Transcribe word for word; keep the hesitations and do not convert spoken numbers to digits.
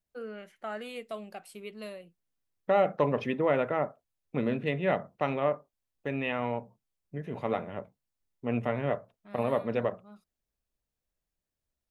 คือสตอรี่ตรงกับชีวิตเลยก็ตรงกับชีวิตด้วยแล้วก็เหมือนเป็นเพลงที่แบบฟังแล้วเป็นแนวนึกถึงความหลังนะครับมันฟังให้แบบอ่ฟังแล้วแบบมันจะแบบา